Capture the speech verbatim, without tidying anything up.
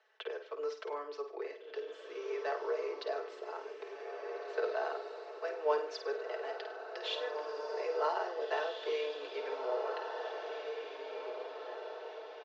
drift from the storms of wind and sea that rage outside, so that, when once within it, the ship may lie without being even moored.